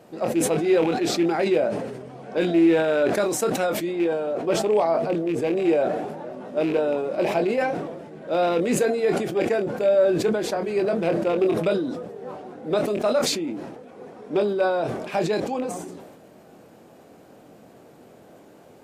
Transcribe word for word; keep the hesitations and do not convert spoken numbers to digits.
الاقتصادية والاجتماعية اللي كرستها في مشروع الميزانية الحالية. ميزانية كيف ما كانت الجبهة الشعبية نبهت من قبل ما تنطلقش من حاجات تونس